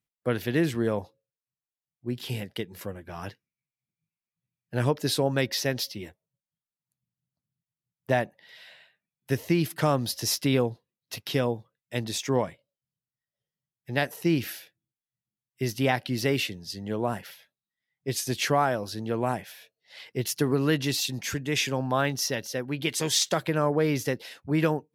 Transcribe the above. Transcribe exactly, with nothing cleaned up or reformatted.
But if it is real, we can't get in front of God. And I hope this all makes sense to you. That the thief comes to steal, to kill, and destroy. And that thief is the accusations in your life. It's the trials in your life. It's the religious and traditional mindsets that we get so stuck in our ways that we don't